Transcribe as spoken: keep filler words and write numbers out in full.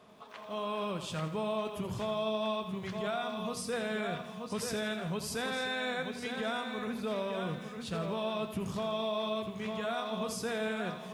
شبا تو خواب میگم حسین حسین حسین میگم روزا شبا تو خواب میگم حسین